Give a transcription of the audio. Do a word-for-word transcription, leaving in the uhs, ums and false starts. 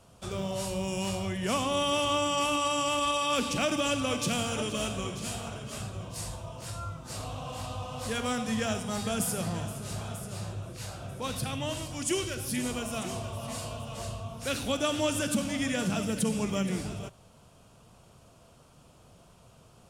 کربلا کربلا یه بند دیگه از من بسه ها. با تمام وجودت سینه بزن. به خدا موزه تو میگیری از حضرت ام البنین.